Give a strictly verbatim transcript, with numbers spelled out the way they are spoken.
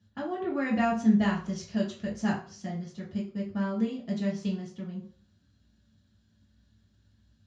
"I wonder whereabouts in Bath this coach puts up," said Mister Pickwick mildly, addressing Mister Wing.